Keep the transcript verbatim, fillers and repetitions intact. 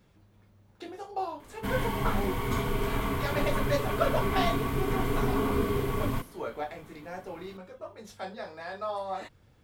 แกไม่ต้องบอกฉันก็จะไปแกไม่ให้ฉันเป็นฉันก็ต้องเป็นคนที่สวยกว่าแองเจลิน่าโจลี่มันก็ต้องเป็นฉันอย่างแน่นอน